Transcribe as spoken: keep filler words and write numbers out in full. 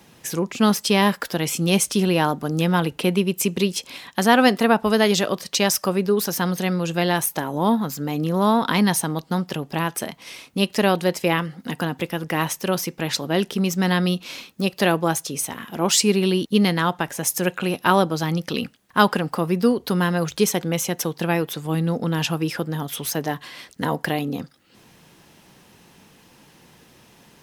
zručnostiach, ktoré si nestihli alebo nemali kedy vycibriť. A zároveň treba povedať, že od čias covidu sa samozrejme už veľa stalo, zmenilo aj na samotnom trhu práce. Niektoré odvetvia, ako napríklad gastro, si prešlo veľkými zmenami, niektoré oblasti sa rozšírili, iné naopak sa scvrkli alebo zanikli. A okrem covidu tu máme už desať mesiacov trvajúcu vojnu u nášho východného suseda na Ukrajine.